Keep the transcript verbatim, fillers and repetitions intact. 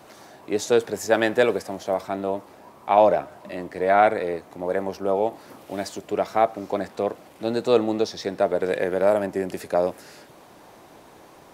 Y esto es precisamente lo que estamos trabajando ahora, en crear, eh, como veremos luego, una estructura hub, un conector, donde todo el mundo se sienta verdaderamente identificado